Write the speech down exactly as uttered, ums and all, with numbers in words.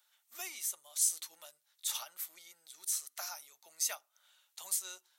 为什么使徒们传福音如此大有功效，同时